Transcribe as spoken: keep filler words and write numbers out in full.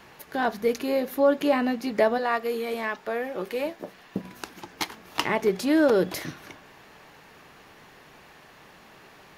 तो आप देखिए फोर की एनर्जी डबल आ गई है यहाँ पर। Okay, attitude,